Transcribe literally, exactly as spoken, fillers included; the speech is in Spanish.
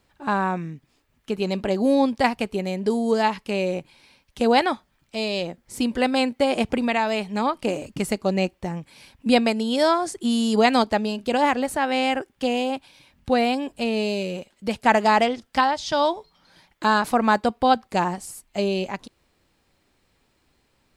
um, que tienen preguntas, que tienen dudas, que, que bueno, eh, simplemente es primera vez, ¿no? Que, que se conectan. Bienvenidos y bueno, también quiero dejarles saber que pueden eh, descargar el, cada show a formato podcast eh, aquí.